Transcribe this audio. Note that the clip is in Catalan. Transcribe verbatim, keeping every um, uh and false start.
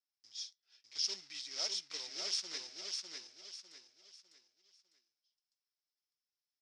que són vigilats per algunes femelles.